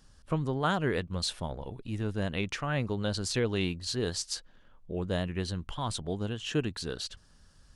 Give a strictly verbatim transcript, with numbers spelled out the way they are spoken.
From the latter it must follow either that a triangle necessarily exists, or that it is impossible that it should exist.